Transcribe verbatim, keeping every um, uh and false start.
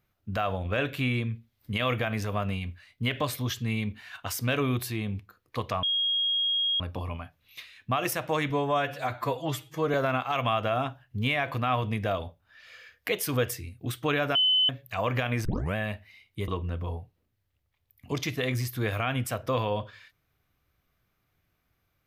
Davom veľkým, neorganizovaným, neposlušným a smerujúcim k totálnej pohrome. Mali sa pohybovať ako usporiadaná armáda, nie ako náhodný dav. Keď sú veci usporiadané a organizované, je podobné Bohu. Určite existuje hranica toho,